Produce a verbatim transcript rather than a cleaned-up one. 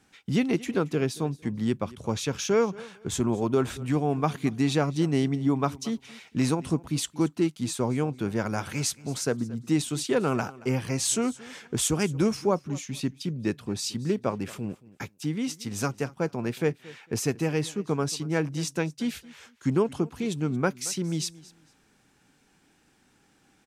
Il y a une étude intéressante publiée par trois chercheurs. Selon Rodolphe Durand, Marc Desjardins et Emilio Marti, les entreprises cotées qui s'orientent vers la responsabilité sociale, hein, la R S E, seraient deux fois plus susceptibles d'être ciblées par des fonds activistes. Ils interprètent en effet cette R S E comme un signal distinctif qu'une entreprise ne maximise